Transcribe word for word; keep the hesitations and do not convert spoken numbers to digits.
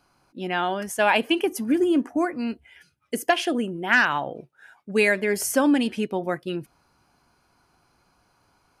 you know? So I think it's really important, especially now where there's so many people working